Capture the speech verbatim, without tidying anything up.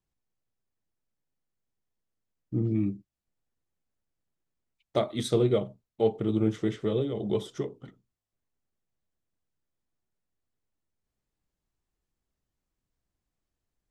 Hum, tá, isso é legal. Ópera durante o festival é legal. Eu gosto de ópera.